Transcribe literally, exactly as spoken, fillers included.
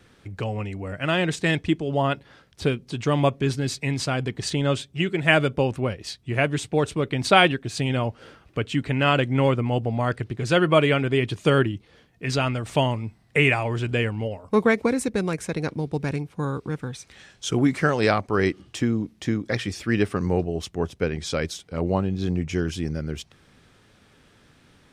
go anywhere. And I understand people want to, to drum up business inside the casinos. You can have it both ways. You have your sportsbook inside your casino, but you cannot ignore the mobile market because everybody under the age of thirty is on their phone eight hours a day or more. Well, Greg, what has it been like setting up mobile betting for Rivers? So we currently operate two, two actually three different mobile sports betting sites. Uh, one is in New Jersey, and then there's